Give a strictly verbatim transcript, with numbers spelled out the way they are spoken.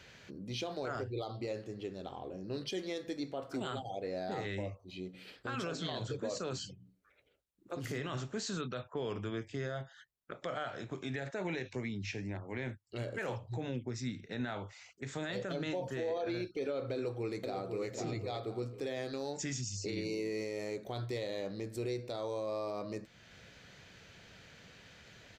Diciamo è Ah, proprio l'ambiente in generale, non c'è niente di ah, particolare eh, a ok. Portici, non c'è Allora, sì, no, su niente questo, Portici. ok, no, su questo sono d'accordo perché eh, ah, in realtà quella è provincia di Napoli, eh. Eh, Però comunque sì, è Napoli. E È, è un po' fondamentalmente, fuori, eh, però è bello collegato, è sì, collegato col treno sì, sì, sì, sì. e quant'è? Mezz'oretta o